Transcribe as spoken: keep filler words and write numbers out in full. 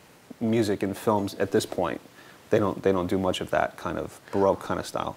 music and films at this point. They don't, they don't do much of that kind of Baroque kind of style.